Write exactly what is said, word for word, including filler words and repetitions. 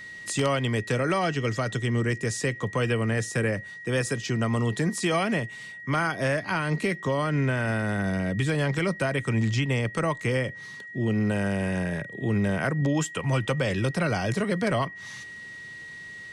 meteorologico, il fatto che i muretti a secco poi devono essere, deve esserci una manutenzione, ma eh, anche con eh, bisogna anche lottare con il ginepro, che è un, eh, un arbusto molto bello tra l'altro, che però